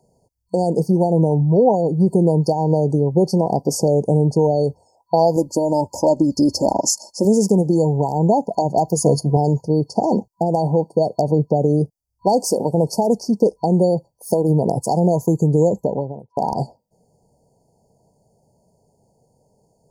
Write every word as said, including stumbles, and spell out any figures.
And if you want to know more, you can then download the original episode and enjoy all the journal clubby details. So this is going to be a roundup of episodes one through ten, and I hope that everybody likes it. We're going to try to keep it under thirty minutes. I don't know if we can do it, but we're going to try.